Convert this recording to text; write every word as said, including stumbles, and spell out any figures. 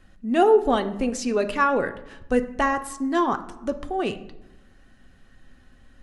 No one thinks you a coward, but that's not the point.